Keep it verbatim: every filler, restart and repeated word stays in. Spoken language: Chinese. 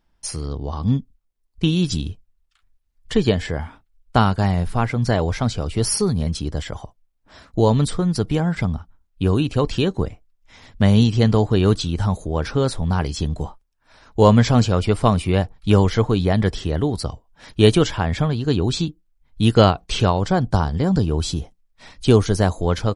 死亡第一集。这件事大概发生在我上小学四年级的时候。我们村子边上啊有一条铁轨，每一天都会有几趟火车从那里经过。我们上小学放学有时会沿着铁路走，也就产生了一个游戏，一个挑战胆量的游戏，就是在火车